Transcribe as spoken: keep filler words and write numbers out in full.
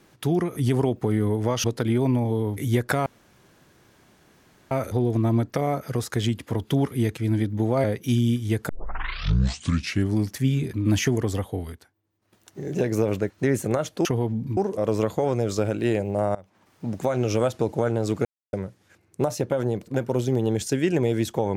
тур Європою вашого батальйону. Яка головна мета? Розкажіть про тур, як він відбуває і яка зустрічі в Литві, на що ви розраховуєте? Як завжди. Дивіться, наш тур розрахований взагалі на буквально живе спілкування з українцями. У нас є певні непорозуміння між цивільними і військовими.